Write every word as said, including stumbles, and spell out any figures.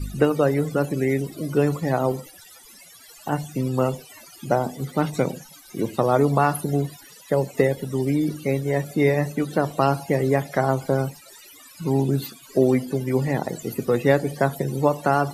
dando aí aos brasileiros um ganho real acima da inflação. E o salário máximo, que é o teto do I N S S, ultrapasse aí a casa dos oito mil reais. Esse projeto está sendo votado